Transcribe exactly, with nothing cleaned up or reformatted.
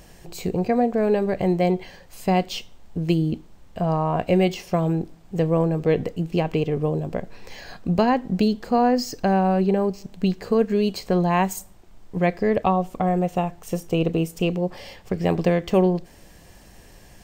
to increment row number and then fetch the uh, image from the row number, the, the updated row number. But because uh, you know, we could reach the last record of our M S Access database table, for example, there are total